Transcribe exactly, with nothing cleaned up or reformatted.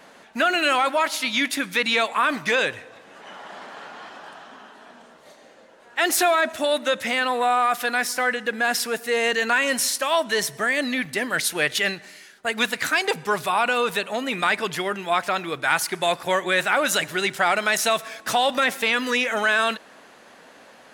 No, no, no, I watched a YouTube video, I'm good. And so I pulled the panel off and I started to mess with it and I installed this brand new dimmer switch. And like with the kind of bravado that only Michael Jordan walked onto a basketball court with, I was like really proud of myself, called my family around.